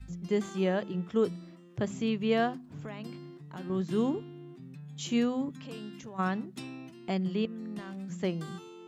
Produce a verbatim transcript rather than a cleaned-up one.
this year include Persevere Frank Arozu, Chew Keng Chuan, and Lim Nang Seng.